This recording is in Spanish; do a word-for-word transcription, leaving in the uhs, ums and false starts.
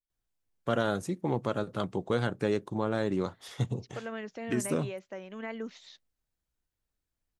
para, sí, como para tampoco dejarte ahí como a la deriva. Por lo menos tener una ¿Listo? guía, está bien, una luz.